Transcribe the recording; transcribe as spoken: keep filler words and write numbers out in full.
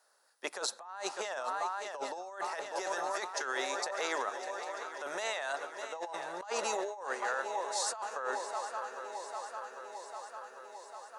because by him the Lord had given victory to Aram. The man, though a mighty warrior, suffered